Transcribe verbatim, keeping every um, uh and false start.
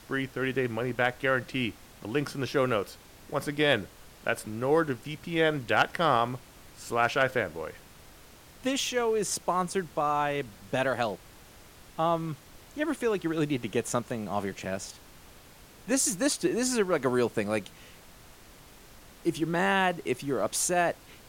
free thirty-day money-back guarantee. The link's in the show notes. Once again, that's nordvpn.com slash ifanboy. This show is sponsored by BetterHelp. Um, you ever feel like you really need to get something off your chest? This is this this is a, like a real thing. Like, if you're mad, if you're upset,